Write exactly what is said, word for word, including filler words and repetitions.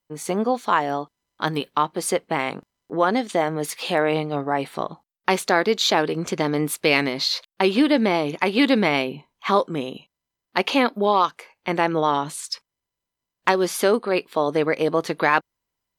single file on the opposite bank. One of them was carrying a rifle. I started shouting to them in Spanish, "Ayúdame, ayúdame, help me. I can't walk, and I'm lost." I was so grateful they were able to grab